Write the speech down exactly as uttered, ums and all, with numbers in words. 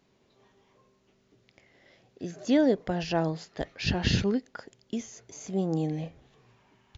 сделай пожалуйста шашлык из свинины